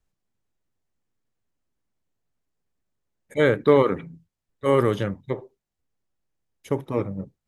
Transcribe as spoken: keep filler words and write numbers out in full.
Evet, doğru. Doğru hocam. Çok çok doğru.